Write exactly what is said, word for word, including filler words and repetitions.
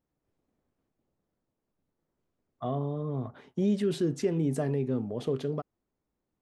哦，一就是建立在那个魔兽争霸。